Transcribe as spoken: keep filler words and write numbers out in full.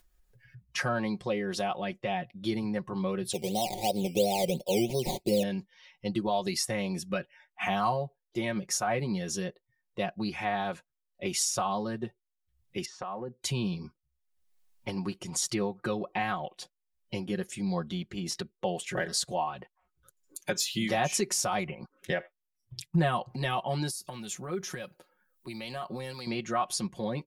churning players out like that, getting them promoted so they're not having to go out and overspend and do all these things. But how damn exciting is it that we have a solid, a solid team and we can still go out and get a few more D Ps to bolster right. the squad? That's huge. That's exciting. Yep. Now, now on this, on this road trip, we may not win. We may drop some points.